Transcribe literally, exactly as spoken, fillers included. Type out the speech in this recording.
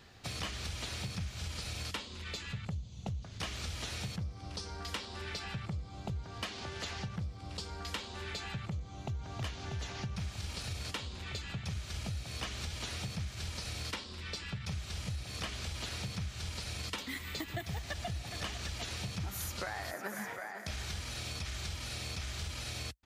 Spread.